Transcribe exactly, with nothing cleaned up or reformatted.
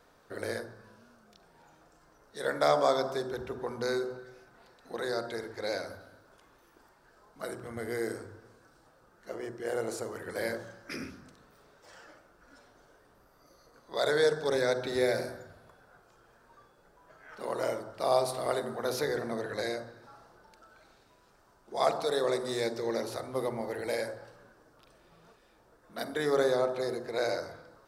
இரண்டாம் பாகத்தை பெற்றுக்கொண்டு உரையாற்ற இருக்கிற மதிப்புமிகு கவி பேரரசு அவர்களே, வரவேற்புரையாற்றிய தோழர் தா ஸ்டாலின் குணசேகரன் அவர்களே, வாழ்த்துரை வழங்கிய தோழர் சண்முகம் அவர்களே, நன்றி உரையாற்ற இருக்கிற